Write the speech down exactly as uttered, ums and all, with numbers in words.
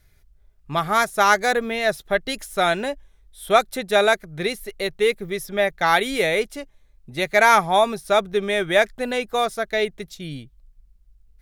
महासागरमे स्फटिक सन स्वच्छ जलक दृश्य एतेक विस्मयकारी अछि जेकरा हम शब्दमे व्यक्त नहि कऽ सकैत छी।